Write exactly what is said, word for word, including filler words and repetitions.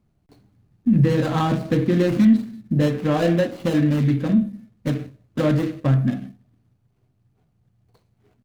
There are speculations that Royal Dutch Shell may become a project partner.